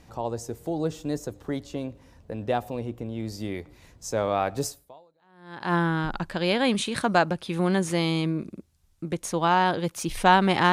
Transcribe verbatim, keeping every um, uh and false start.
call this the foolishness of preaching, then definitely he can use you. So uh, just follow. הקריירה המשיכה בכיוון הזה בצורה רציפה מאז